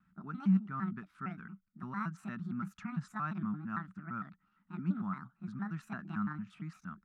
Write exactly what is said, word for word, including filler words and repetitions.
When they had gone a bit further, the lad said he must turn aside a moment out of the road, and meanwhile his mother sat down on a tree stump.